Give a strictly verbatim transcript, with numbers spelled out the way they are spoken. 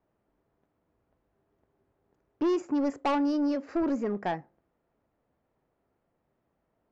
Песни в исполнении Фурзенко.